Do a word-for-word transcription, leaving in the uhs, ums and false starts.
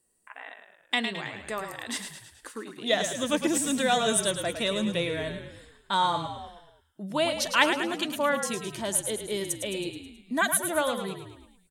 Anyway, go ahead. Creepy. Yes, The Book of Cinderella is done by Kalynn Bayron, um, which I have been looking forward to because it is a, not Cinderella re-